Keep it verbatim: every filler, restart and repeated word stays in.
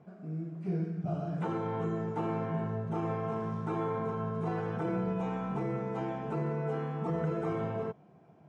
Goodbye.